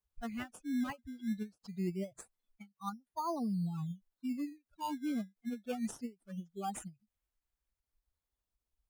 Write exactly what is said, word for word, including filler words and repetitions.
Perhaps he might be induced to do this, and on the following one he would recall him and again sue for his blessing.